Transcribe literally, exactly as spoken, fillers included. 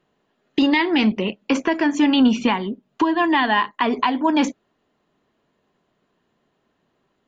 Finalmente, esta canción inicial fue donada al álbum España